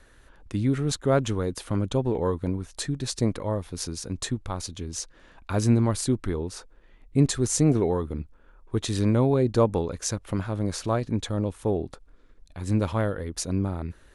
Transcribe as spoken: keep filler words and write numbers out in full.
The uterus graduates from a double organ with two distinct orifices and two passages, as in the marsupials, into a single organ, which is in no way double except from having a slight internal fold, as in the higher apes and man.